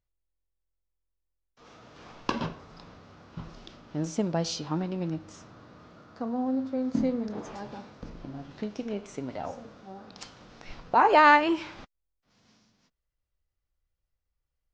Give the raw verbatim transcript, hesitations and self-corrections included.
Yanzu sai bashi how many minutes? Kamar wani twenty minutes haka. twenty minutes sai mu dawo. Bye.